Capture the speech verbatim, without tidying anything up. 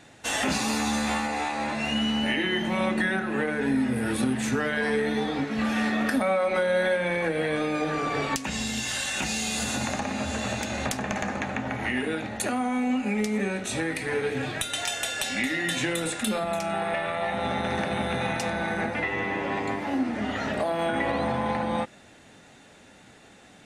People get ready, there's a train coming. You don't need a ticket, you just climb.